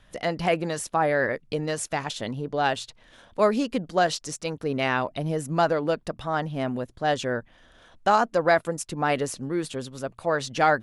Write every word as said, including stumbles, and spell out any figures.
The antagonist fire in this fashion, he blushed, for he could blush distinctly now, and his mother looked upon him with pleasure. Thought the reference to Midas and roosters was of course jargon